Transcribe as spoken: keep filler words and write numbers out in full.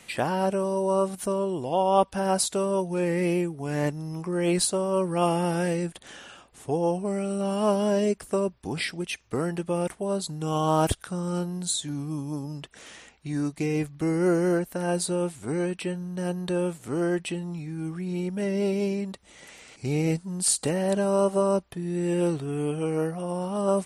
Shadow of the law passed away when grace arrived. For like the bush which burned but was not consumed, you gave birth as a virgin, and a virgin you remained, instead of a pillar of